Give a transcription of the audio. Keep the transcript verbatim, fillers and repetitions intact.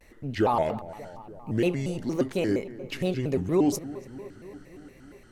job. Maybe look at changing the rules